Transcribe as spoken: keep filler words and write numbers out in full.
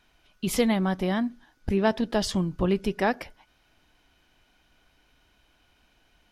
Izena ematean, pribatutasun politikak